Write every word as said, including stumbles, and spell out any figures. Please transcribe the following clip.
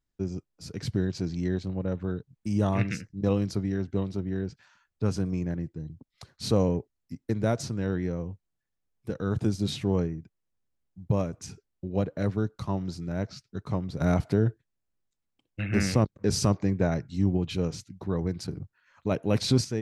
experiences years and whatever, eons, mm-hmm. millions of years, billions of years, doesn't mean anything. So in that scenario, the earth is destroyed, but whatever comes next or comes after mm-hmm. is some is something that you will just grow into. Like, let's just say